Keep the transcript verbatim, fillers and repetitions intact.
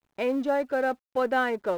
Enjoy करप पदां आयकप.